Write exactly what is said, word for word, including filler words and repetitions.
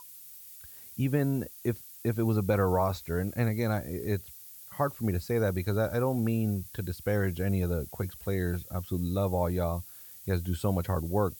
even if if it was a better roster. And, and again, I, it's hard for me to say that because I, I don't mean to disparage any of the Quakes players. I absolutely love all y'all. You guys do so much hard work.